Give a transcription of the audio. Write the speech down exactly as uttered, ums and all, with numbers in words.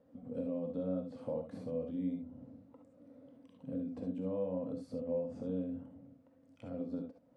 ارادت، خاکساری، التجا، استغاثه، عرض